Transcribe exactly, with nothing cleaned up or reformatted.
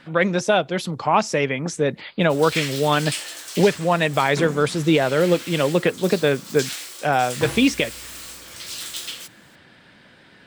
bring this up. There's some cost savings that, you know, working one with one advisor versus the other. Look, you know, look at, look at the, the, uh, the fee schedule.